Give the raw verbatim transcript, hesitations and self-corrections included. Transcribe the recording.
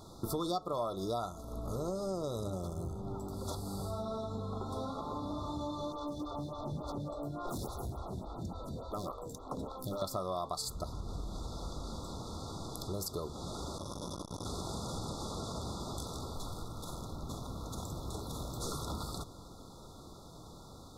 Fuego ya probabilidad. Ah. Venga, he gastado la pasta. Let's go.